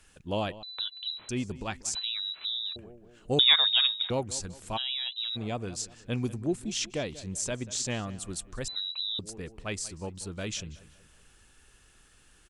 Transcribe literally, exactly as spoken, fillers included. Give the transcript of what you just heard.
light, see the blacks. All dogs had fired on the others, and with wolfish gait and savage sounds was pressing towards their place of observation.